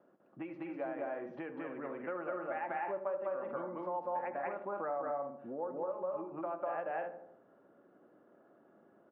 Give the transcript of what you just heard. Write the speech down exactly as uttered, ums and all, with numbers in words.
These two guys, guys did really, really good. There was, there was a backflip, I think, or moonsault backflip from Wardlow. Who thought that?